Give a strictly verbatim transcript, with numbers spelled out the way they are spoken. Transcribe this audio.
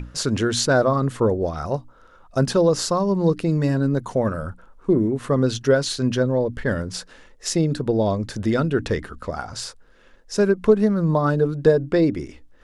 Passengers sat on for a while, until a solemn-looking man in the corner, who, from his dress and general appearance, seemed to belong to the undertaker class, said it put him in mind of a dead baby,